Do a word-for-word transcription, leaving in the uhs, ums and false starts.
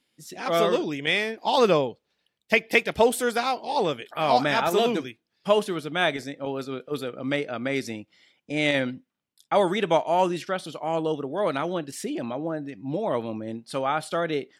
Absolutely, uh, man. All of those. Take take the posters out. All of it. Oh all, man, absolutely. I love the poster was a magazine. Oh, it was a, it was a, ama- amazing. And I would read about all these wrestlers all over the world, and I wanted to see them. I wanted more of them, and so I started